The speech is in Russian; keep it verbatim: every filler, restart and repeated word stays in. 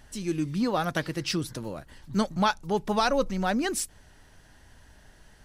ее любила, она так это чувствовала. Но вот поворотный момент...